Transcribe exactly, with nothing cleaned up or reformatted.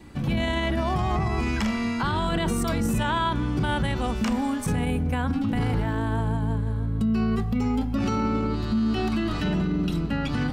Quiero, ahora soy samba de voz dulce y campera.